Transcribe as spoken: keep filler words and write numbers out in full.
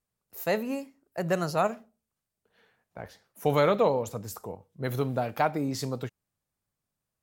Φεύγει, Εντεν Αζάρ. Εντάξει. Φοβερό το στατιστικό. Με εβδομήντα κάτι συμμετοχή.